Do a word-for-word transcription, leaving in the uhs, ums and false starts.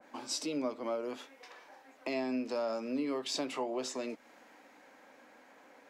steam locomotive and uh, New York Central whistling.